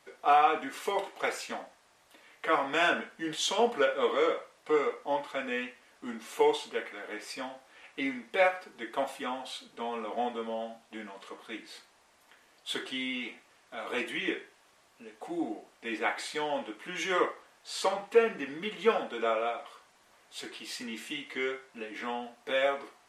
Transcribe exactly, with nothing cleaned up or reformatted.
à de fortes pressions, car même une simple erreur peut entraîner une fausse déclaration et une perte de confiance dans le rendement d'une entreprise, ce qui réduit le coût des actions de plusieurs centaines de millions de dollars, ce qui signifie que les gens perdent